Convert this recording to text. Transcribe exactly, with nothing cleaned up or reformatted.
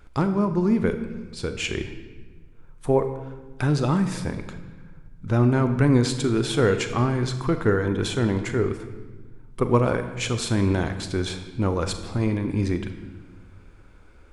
"I well believe it," said she, "for, as I think, thou now bringest to the search eyes quicker in discerning truth. But what I shall say next is no less plain and easy to